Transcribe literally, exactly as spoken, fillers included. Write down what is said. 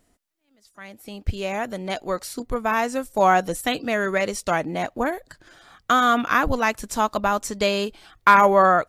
My name is Francine Pierre, the network supervisor for the Saint Mary Ready Start Network. Um, I would like to talk about today our